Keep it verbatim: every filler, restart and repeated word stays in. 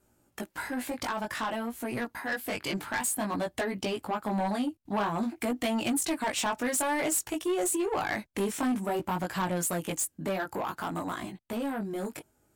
The perfect avocado for your perfect impress them on the third date guacamole? Well, good thing Instacart shoppers are as picky as you are. They find ripe avocados like it's their guac on the line. They are milk